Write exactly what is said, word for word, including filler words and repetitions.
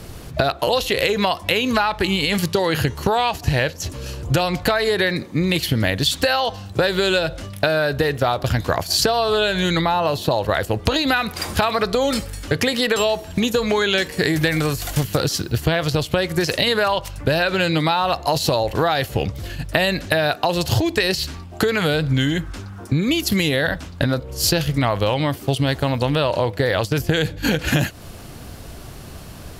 Uh, als je eenmaal één wapen in je inventory gecraft hebt, dan kan je er niks meer mee. Dus stel, wij willen uh, dit wapen gaan craften. Stel, we willen nu een normale assault rifle. Prima, gaan we dat doen. Dan klik je erop. Niet onmoeilijk. Ik denk dat het vrij vanzelfsprekend is. En jawel, we hebben een normale assault rifle. En uh, als het goed is, kunnen we nu niet meer... En dat zeg ik nou wel, maar volgens mij kan het dan wel. Oké, okay, als dit...